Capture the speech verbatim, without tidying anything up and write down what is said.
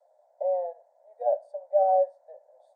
And you got some guys that